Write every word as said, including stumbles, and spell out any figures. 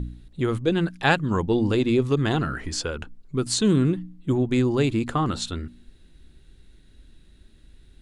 "You have been an admirable lady of the manor," he said, "but soon you will be Lady Coniston."